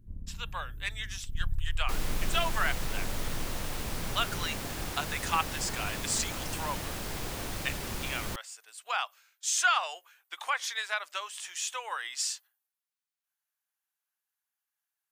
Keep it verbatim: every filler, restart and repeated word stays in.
to the bird, and you're just, you're, you're done. It's over after that. Luckily, uh, they caught this guy, the seagull thrower, and he got arrested as well. So, the question is, out of those two stories,